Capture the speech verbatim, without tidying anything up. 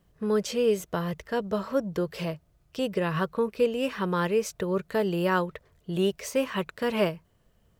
मुझे इस बात का बहुत दुख है कि ग्राहकों के लिए हमारे स्टोर का लेआउट लीक से हट कर है।